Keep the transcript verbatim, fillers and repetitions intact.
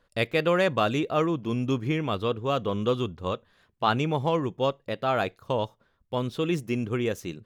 একেদৰে বালি আৰু দুণ্ডুভিৰ মাজত হোৱা দ্বন্দ্বযুদ্ধত পানী ম'হৰ ৰূপত এটা ৰাক্ষস পঞ্চল্লিশ দিন ধৰি আছিল৷